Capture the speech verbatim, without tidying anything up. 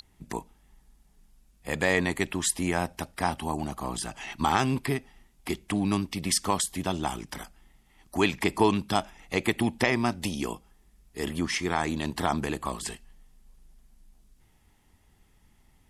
È bene che tu stia attaccato a una cosa, ma anche che tu non ti discosti dall'altra. Quel che conta è che tu tema Dio e riuscirai in entrambe le cose.